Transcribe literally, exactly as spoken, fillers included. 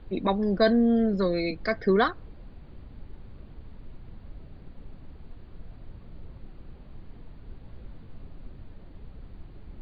bị bong gân rồi các thứ lắm.